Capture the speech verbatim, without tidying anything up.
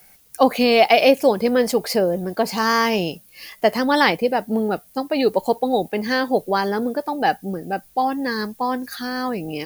โอเค ไอ้ ไอ้ส่วนที่มันฉุกเฉินมันก็ใช่ แต่ถ้าเมื่อไหร่ที่แบบมึงแบบต้องไปอยู่ประคบประหงมเป็น ห้าหก วัน แล้วมึงก็ต้องแบบเหมือนแบบป้อนน้ำ ป้อนข้าว อย่างเงี้ย